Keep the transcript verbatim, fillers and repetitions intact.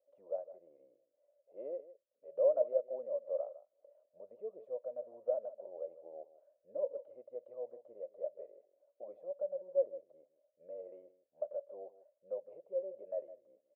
kiuga atiriri he ndona gya kunyotora muthio gicoka na thutha na kuruga iguru no ukihitia kihonge kiria kia mbere ugicoka na thutha ringi meri matatu no ukihitia ringi na ringi